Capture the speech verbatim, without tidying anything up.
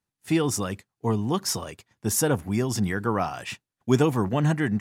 feels like, or looks like the set of wheels in your garage. With over one hundred